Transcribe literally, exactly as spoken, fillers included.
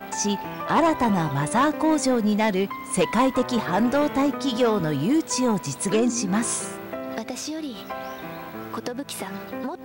し、新たなマザー工場になる世界的半導体企業の誘致を実現します。私より寿さんもっと